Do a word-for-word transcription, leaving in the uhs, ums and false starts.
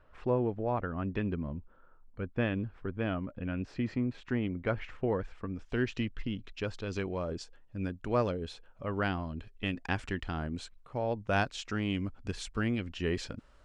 flow of water on Dindymum, but then, for them, an unceasing stream gushed forth from the thirsty peak just as it was, and the dwellers around in aftertimes called that stream the Spring of Jason.